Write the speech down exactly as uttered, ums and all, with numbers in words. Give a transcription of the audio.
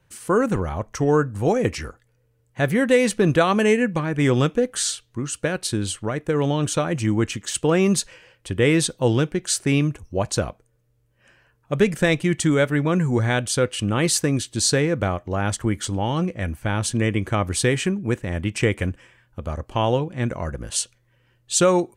further out toward Voyager. Have your days been dominated by the Olympics? Bruce Betts is right there alongside you, which explains today's Olympics-themed What's Up. A big thank you to everyone who had such nice things to say about last week's long and fascinating conversation with Andy Chaikin about Apollo and Artemis. So,